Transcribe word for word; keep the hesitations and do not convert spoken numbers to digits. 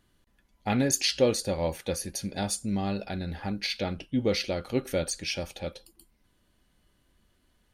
Anne ist stolz darauf, dass sie zum ersten Mal einen Handstand-Überschlag rückwärts geschafft hat.